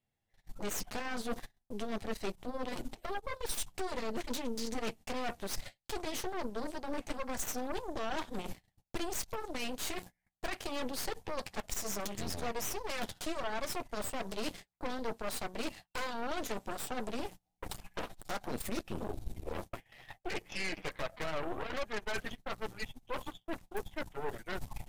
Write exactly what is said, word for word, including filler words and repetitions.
nesse caso, de uma prefeitura, é uma mistura, né, de, de decretos que deixa uma dúvida, uma interrogação enorme, principalmente para quem é do setor, que está precisando de esclarecimento. Que horas eu posso abrir, quando eu posso abrir, aonde eu posso abrir. Há conflito? Letícia, Cacá, na verdade ele está vendo isso em todos os setores, né?